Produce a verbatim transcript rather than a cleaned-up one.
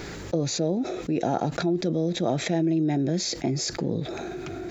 Also, we are accountable to our family members and school.